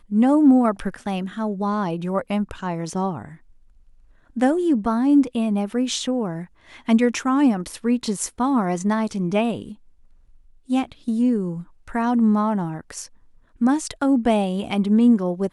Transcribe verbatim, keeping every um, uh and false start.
No more proclaim how wide your empires are. Though you bind in every shore, and your triumphs reach as far as night and day, yet you, proud monarchs, must obey and mingle with